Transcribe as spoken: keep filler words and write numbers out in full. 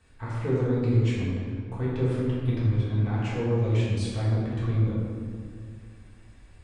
After their engagement, quite different, intimate and natural relations sprang up between them.